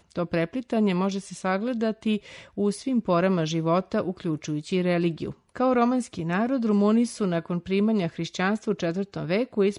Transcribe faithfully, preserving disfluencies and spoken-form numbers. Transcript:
To preplitanje može se sagledati u svim porama života, uključujući i religiju. Kao romanski narod, Rumuni su nakon primanja hrišćanstva u četvrtom veku iz